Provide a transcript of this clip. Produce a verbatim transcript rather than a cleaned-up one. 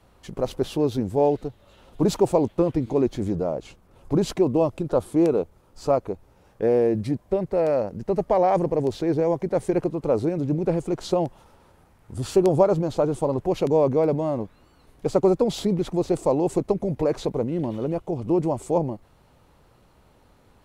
para as pessoas em volta. Por isso que eu falo tanto em coletividade. Por isso que eu dou uma quinta-feira, saca, é, de, tanta, de tanta palavra para vocês. É uma quinta-feira que eu estou trazendo de muita reflexão. Chegam várias mensagens falando, poxa, Gog, olha, mano, essa coisa tão simples que você falou foi tão complexa para mim, mano. Ela me acordou de uma forma